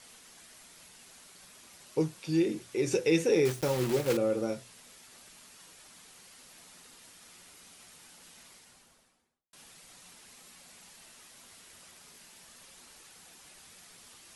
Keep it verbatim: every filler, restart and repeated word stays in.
Ok, ese, ese está muy bueno, la verdad.